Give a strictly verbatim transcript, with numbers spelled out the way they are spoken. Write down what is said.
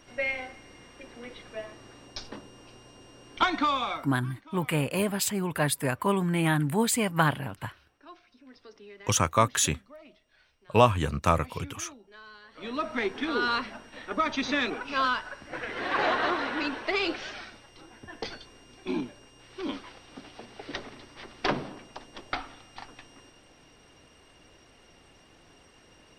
Bergman lukee Eevassa julkaistuja kolumnejaan vuosien varrelta. Osa kaksi. Lahjan tarkoitus. You look great too. Uh, I brought you a sandwich. Uh, I mean, thanks. Mm. Mm.